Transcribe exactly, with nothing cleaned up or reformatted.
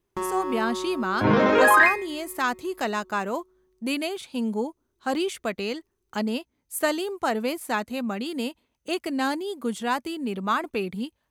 ઓગણીસો બ્યાશીમાં અસરાનીએ સાથી કલાકારો દિનેશ હિંગૂ, હરીશ પટેલ અને સલીમ પરવેઝ સાથે મળીને એક નાની ગુજરાતી નિર્માણ પેઢી